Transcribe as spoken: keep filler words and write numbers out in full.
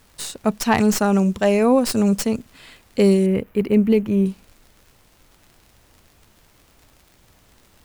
optegnelser og nogle breve og sådan nogle ting. Øh, et indblik i